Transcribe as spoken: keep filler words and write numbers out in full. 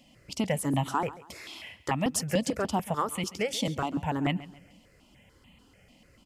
der Sennerei. Damit wird die Partei voraussichtlich in beiden Parlamenten